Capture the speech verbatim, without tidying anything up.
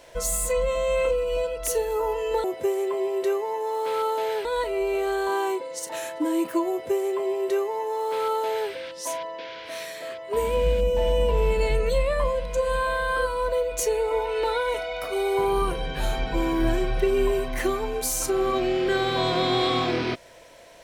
See into my open door, my eyes like open doors, leading you down into my core, where I become so numb.